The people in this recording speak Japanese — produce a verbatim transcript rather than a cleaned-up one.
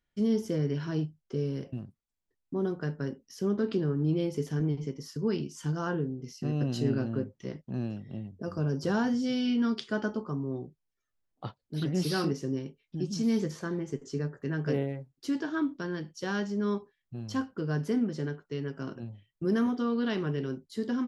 いちねん生で入って、うん。もうなんかやっぱりその時のにねん生、さんねん生ってすごい差があるんですよ。やっぱうん、中うん、学って。うん。うん、うん。うん。だからジャージの着方とかもあ、なんか違うんで厳しすよね。い。厳いちねん生としさんねん生違くて、なんかえ中途半端なジャージのうん、チャックが全部じゃなくて、なんかうん。胸元ぐらいまでの中途半